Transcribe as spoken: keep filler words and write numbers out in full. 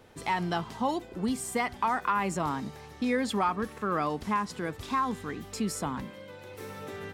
and the hope we set our eyes on. Here's Robert Furrow, pastor of Calvary, Tucson.